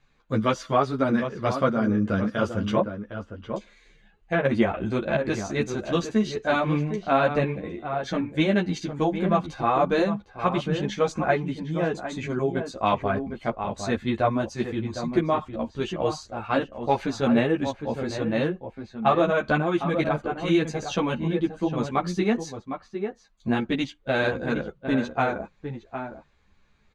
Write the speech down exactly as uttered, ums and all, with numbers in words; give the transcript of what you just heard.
Und was war so deine, was, was war dein, dein, was erster, dein, Job? dein erster Job? Ja, also, äh, das ist jetzt, jetzt lustig, jetzt ähm, lustig äh, denn äh, schon während ich Diplom gemacht habe, habe ich mich entschlossen, eigentlich nie als Psychologe zu arbeiten. Ich habe auch sehr viel damals sehr viel Musik gemacht, auch durchaus halb professionell bis professionell. Aber dann habe ich mir gedacht, okay, jetzt hast du schon mal ein Uni-Diplom, was machst du jetzt? Und dann bin ich, äh, bin ich, bin ich, äh,